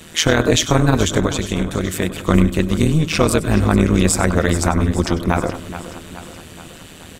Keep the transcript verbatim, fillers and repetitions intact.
شاید اشکال نداشته باشه که اینطوری فکر کنیم که دیگه هیچ راز پنهانی روی سیاره زمین وجود نداره.